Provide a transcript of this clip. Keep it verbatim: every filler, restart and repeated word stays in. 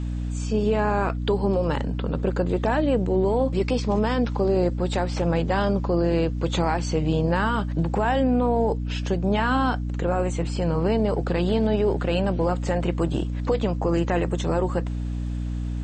того моменту. Наприклад, в Італії було в якийсь момент, коли почався Майдан, коли почалася війна, буквально щодня відкривалися всі новини Україною, Україна була в центрі подій. Потім, коли Італія почала рухати